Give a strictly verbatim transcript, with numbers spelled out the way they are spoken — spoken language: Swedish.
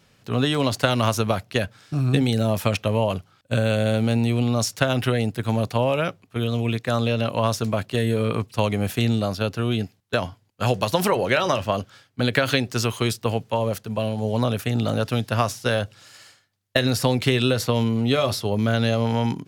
Det är Jonas Tern och Hasse Backe. Mm. Det är mina första val. Men Jonas Tern tror jag inte kommer att ta det på grund av olika anledningar. Och Hasse Backe är ju upptagen med Finland, så jag tror inte... Ja, jag hoppas de frågar han i alla fall. Men det kanske inte är så schysst att hoppa av efter bara en månad i Finland. Jag tror inte Hasse är en sån kille som gör så. Men jag,